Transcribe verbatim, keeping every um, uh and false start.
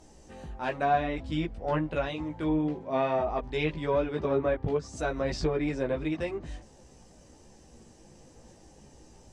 And I keep on trying to uh, update you all with all my posts and my stories and everything.